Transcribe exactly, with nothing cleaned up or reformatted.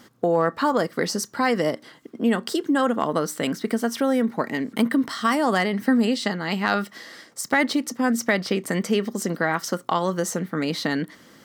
or public versus private. You know, keep note of all those things because that's really important, and compile that information. I have spreadsheets upon spreadsheets and tables and graphs with all of this information.